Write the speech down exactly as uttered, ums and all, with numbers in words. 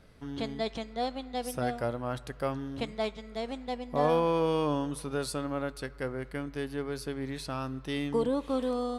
चंद चंद बिंद बिंद सकर्माष्टकम चंद चंद बिंद बिंद ओम सुदर्शन मरा चक्र विक्रम तेजो वैसे वीर शांति गुरु गुरु